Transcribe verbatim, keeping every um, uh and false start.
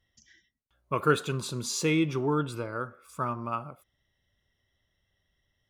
Well, Kristen, some sage words there from uh,